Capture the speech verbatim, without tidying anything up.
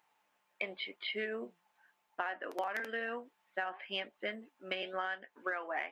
into two by the Waterloo Southampton Main Line Railway.